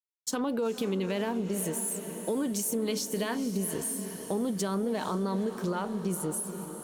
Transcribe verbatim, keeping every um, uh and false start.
Yaşama görkemini veren biziz. Onu cisimleştiren biziz. Onu canlı ve anlamlı kılan biziz.